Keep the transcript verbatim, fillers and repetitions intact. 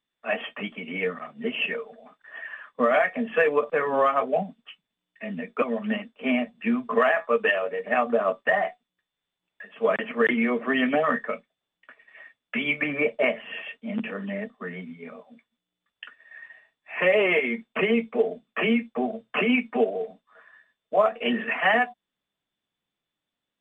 I speak it here on this show, where I can say whatever I want, and the government can't do crap about it. How about that? That's why it's Radio Free America. B B S, Internet Radio. Hey, people, people, people, what is happening?